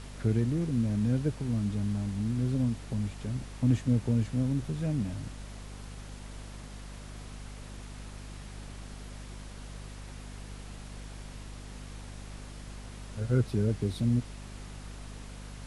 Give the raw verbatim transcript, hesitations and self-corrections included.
köreliyorum yani. Nerede kullanacağım ben bunu? Ne zaman konuşacağım? Konuşmaya konuşmaya unutacağım yani. Evet ya, kesinlikle.